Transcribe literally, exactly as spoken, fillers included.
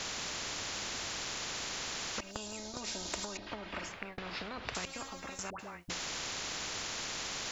Мне не нужен твой образ, мне нужно твое образование.